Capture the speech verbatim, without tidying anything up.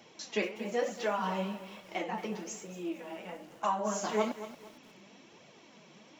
straight. It's just dry and nothing to see, right? And hours straight.